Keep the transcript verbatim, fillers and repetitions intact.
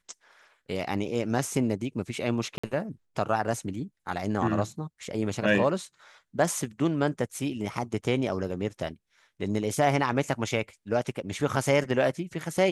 يعني ايه مثل نديك، مفيش اي مشكله، انت الراعي الرسمي ليه على عيننا وعلى امم. راسنا، مفيش اي مشاكل ايوه. خالص. بس بدون ما انت تسيء لحد تاني او لجماهير تاني، لان الاساءه هنا عملت لك مشاكل دلوقتي. ك- مش في خسائر دلوقتي، في خسائر.